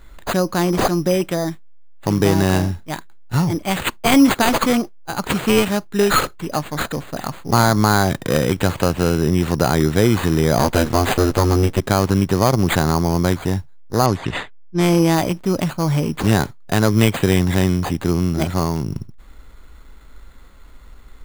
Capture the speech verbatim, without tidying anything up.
Zo kan je dus zo'n beker van binnen. Uh, ja. Oh. En echt en de spijsvertering activeren plus die afvalstoffen afvoeren. Maar, maar eh, ik dacht dat uh, in ieder geval de Ayurvedische leer altijd was dat het allemaal niet te koud en niet te warm moet zijn. Allemaal een beetje lauwtjes. Nee, ja, ik doe echt wel heet. Ja, en ook niks erin, geen citroen, nee. Gewoon...